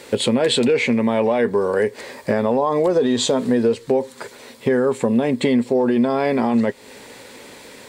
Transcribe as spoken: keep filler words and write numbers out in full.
It's a nice addition to my library, and along with it he sent me this book here from nineteen forty-nine on